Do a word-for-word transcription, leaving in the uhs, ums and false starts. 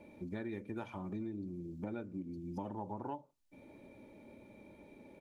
جاريه كده حوالين البلد من بره بره.